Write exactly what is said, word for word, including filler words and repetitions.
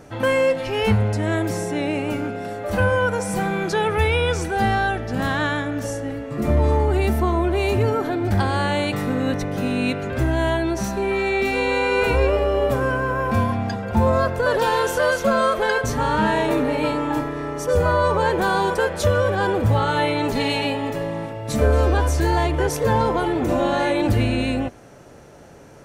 They keep dancing through the centuries, they're dancing. Oh, if only you and I could keep dancing. What the dancers love their timing, slow and out of tune unwinding, too much like the slow unwinding.